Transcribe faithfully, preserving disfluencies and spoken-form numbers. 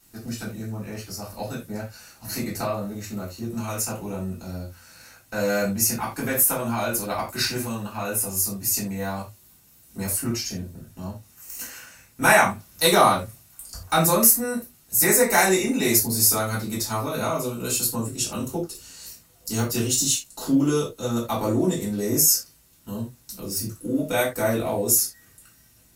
Ich mich dann irgendwann ehrlich gesagt auch nicht mehr, ob die Gitarre dann wirklich einen lackierten Hals hat oder einen äh, äh, ein bisschen abgewetzteren Hals oder abgeschliffenen Hals, dass es so ein bisschen mehr, mehr flutscht hinten. Ne? Naja, egal. Ansonsten sehr, sehr geile Inlays, muss ich sagen, hat die Gitarre. Ja, also wenn ihr euch das mal wirklich anguckt, ihr habt hier richtig coole äh, Abalone-Inlays. Ne? Also sieht obergeil aus.